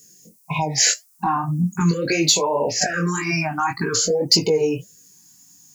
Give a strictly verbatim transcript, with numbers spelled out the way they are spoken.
have um, a mortgage or family and I could afford to be